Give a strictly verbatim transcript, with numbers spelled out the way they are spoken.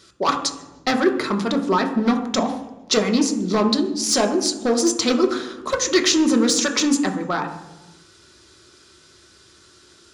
What? Every comfort of life knocked off? Journeys, London, servants, horses, table, contradictions and restrictions everywhere.